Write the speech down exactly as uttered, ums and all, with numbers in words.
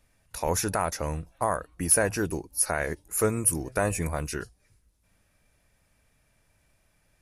陶氏大成。二、比赛制度采分组单循环制。